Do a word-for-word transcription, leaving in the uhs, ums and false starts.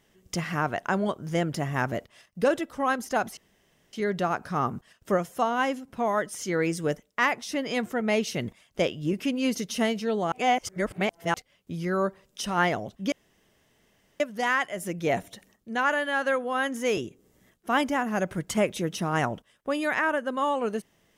to have it. I want them to have it. Go to crime stops here dot com for a five-part series with action information that you can use to change your life and your child. Give that as a gift, not another onesie. Find out how to protect your child when you're out at the mall or the